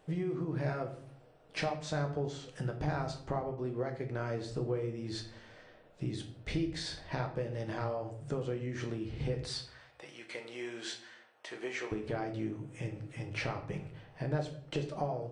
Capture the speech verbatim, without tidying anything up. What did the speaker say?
of you who have chopped samples in the past probably recognize the way these these peaks happen and how those are usually hits that you can use to visually guide you in, in chopping. And that's just all